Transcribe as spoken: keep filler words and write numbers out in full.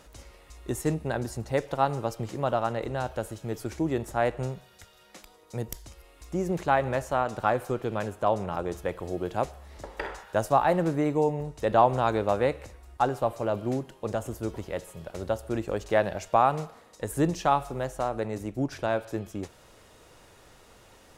Ist hinten ein bisschen Tape dran, was mich immer daran erinnert, dass ich mir zu Studienzeiten mit diesem kleinen Messer drei Viertel meines Daumennagels weggehobelt habe. Das war eine Bewegung, der Daumennagel war weg, alles war voller Blut und das ist wirklich ätzend. Also das würde ich euch gerne ersparen. Es sind scharfe Messer, wenn ihr sie gut schleift, sind sie